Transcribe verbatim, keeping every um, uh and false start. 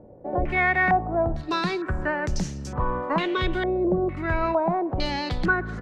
I get a growth mindset, then my brain will grow and get much